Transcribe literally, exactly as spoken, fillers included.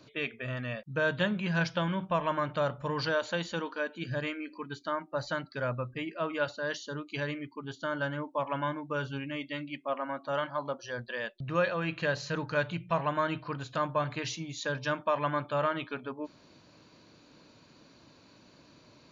پێک بهێنێت. بە دەنگی هەشتا و نۆ پەرلەمانتار پرۆژە یاسای سەرۆکاتی هەرێمی کوردستان پەسەند کرا. بەپێی ئەو یاسایەش سەرۆکی هەرێمی کوردستان لە نێو پەرلەمان و بە زۆرینەی دەنگی پەرلەمانتاران هەڵدەبژێردرێت. دوای ئەوەی کە سەرۆکاتی پەرلەمانی کوردستان بانکێشی سەرجەم پەرلەمانتارانی کردبوو